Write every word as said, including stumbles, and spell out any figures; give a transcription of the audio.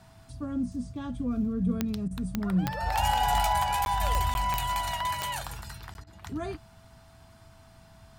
from Saskatchewan who are joining us this morning. Right